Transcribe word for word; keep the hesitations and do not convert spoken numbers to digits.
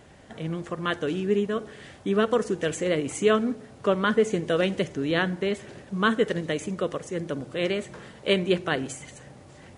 En un formato híbrido y va por su tercera edición con más de ciento veinte estudiantes, más de treinta y cinco por ciento mujeres en diez países.